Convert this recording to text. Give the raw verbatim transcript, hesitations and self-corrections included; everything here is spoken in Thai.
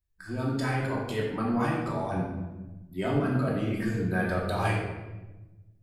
เคืองใจก็เก็บมันไว้ก่อนเดี๋ยวมันก็ดีขึ้นนะเจ้าจ้อย